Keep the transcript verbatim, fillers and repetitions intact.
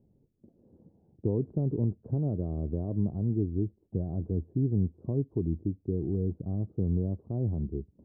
Deutschland und Kanada werben angesichts der aggressiven Zollpolitik der U S A für mehr Freihandel.